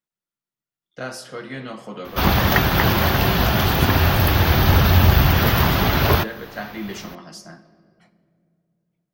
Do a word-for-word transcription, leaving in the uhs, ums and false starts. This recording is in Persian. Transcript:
دستکاری ناخودآگاه قادر به تحلیل شما هستند.